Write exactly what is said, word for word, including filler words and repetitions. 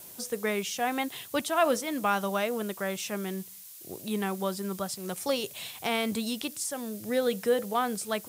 was The Greatest Showman, which I was in, by the way, when The Greatest Showman, you know, was in The Blessing of the Fleet, and you get some really good ones, like